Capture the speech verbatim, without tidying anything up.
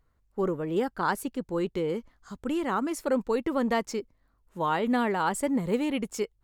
ஒரு வழியா காசிக்கு போயிட்டு அப்படியே ராமேஸ்வரம் போயிட்டு வந்தாச்சு. வாழ்நாள் ஆசை நிறைவேறிடுச்சு.